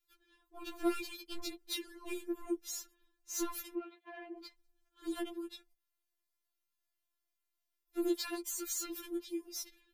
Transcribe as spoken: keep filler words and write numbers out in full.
Divided into two main groups, softwood and hardwood. The types of softwood used